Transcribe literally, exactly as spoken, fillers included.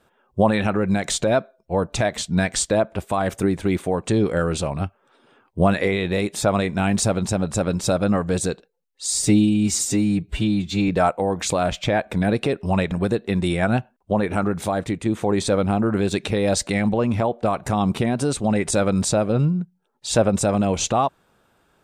one eight hundred next step or text next step to five three three four two, Arizona. one eight eight eight, seven eight nine, seven seven seven seven or visit ccpg.org slash chat, Connecticut. one eight hundred with it, Indiana. one eight hundred five two two four seven zero zero. Visit k s gambling help dot com, Kansas. one eight seven seven, seven seven zero, stop.